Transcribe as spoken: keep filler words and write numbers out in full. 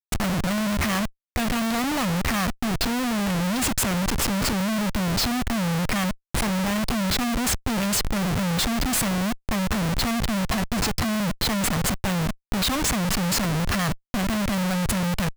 ช่องสามศูนย์สองค่ะและเป็นการวางจำกัด